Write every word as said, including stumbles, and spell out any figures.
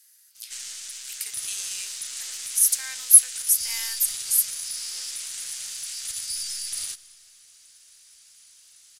It could be an external circumstance.